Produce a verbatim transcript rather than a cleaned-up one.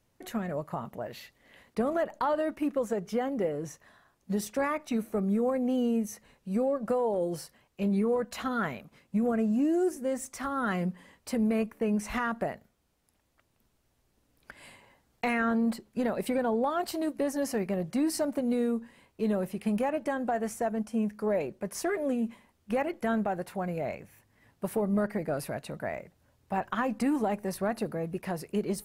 trying to accomplish. Don't let other people's agendas distract you from your needs, your goals, and your time. You want to use this time to make things happen. And, you know, if you're going to launch a new business or you're going to do something new, you know, if you can get it done by the seventeenth, great. But certainly get it done by the twenty-eighth before Mercury goes retrograde. But I do like this retrograde because it is